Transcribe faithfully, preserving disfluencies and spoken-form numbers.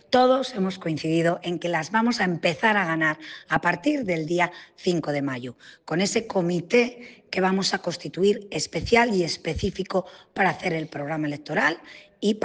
Todos hemos coincidido en que las vamos a empezar a ganar a partir del día cinco de mayo, con ese comité que vamos a constituir especial y específico para hacer el programa electoral y